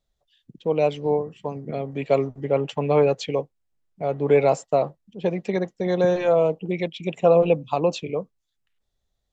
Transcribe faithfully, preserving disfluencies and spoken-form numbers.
চলে আসবো। সন- আহ, বিকাল বিকাল সন্ধ্যা হয়ে যাচ্ছিল, আহ, দূরের রাস্তা। তো সেদিক থেকে দেখতে গেলে আহ, একটু ক্রিকেট ক্রিকেট খেলা হলে ভালো ছিল।